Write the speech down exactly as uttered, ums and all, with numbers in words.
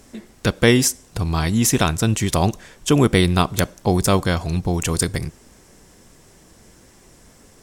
The Base 同埋伊斯蘭真主黨將會被納入澳洲嘅恐怖組織名。